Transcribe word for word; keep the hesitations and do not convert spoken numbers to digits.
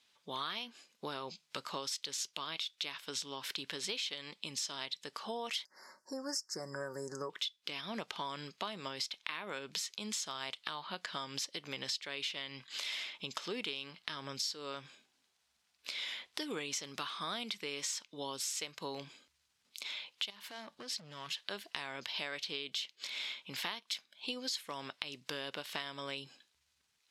Why? Well, because despite Jaffa's lofty position inside the court, he was generally looked down upon by most Arabs inside al-Hakam's administration, including al-Mansur. The reason behind this was simple. Jaffa was not of Arab heritage. In fact, he was from a Berber family.